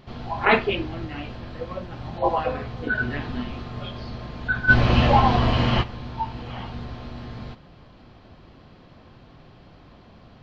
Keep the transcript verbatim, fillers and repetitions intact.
I came one night, but there wasn't a whole lot of activity that night.